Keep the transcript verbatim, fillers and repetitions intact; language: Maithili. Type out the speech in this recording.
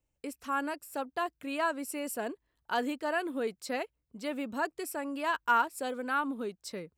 स्थानक सबटा क्रिया विशेषण अधिकरण होइत छै जे विभक्त संज्ञा आ सर्वनाम होइत छै।